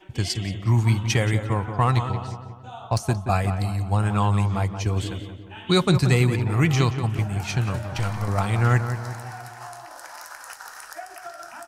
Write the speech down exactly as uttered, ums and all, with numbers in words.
the silly groovy Jericho Chronicles, hosted by the one and only Mike Joseph. We open today with an original combination of Django Reinhardt